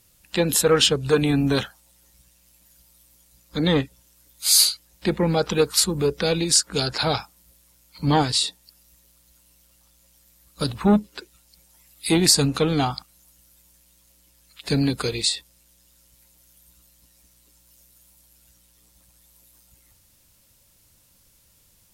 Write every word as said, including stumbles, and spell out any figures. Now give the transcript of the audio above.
અત્યંત સરળ શબ્દની અંદર અને તે પણ માત્ર એકસો બેતાલીસ ગાથામાં જ અદ્ભુત એવી સંકલના તેમને કરી છે.